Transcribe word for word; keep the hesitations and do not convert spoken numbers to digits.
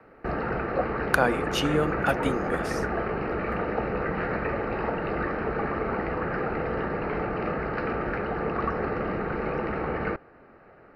Kaj ĉion atingas.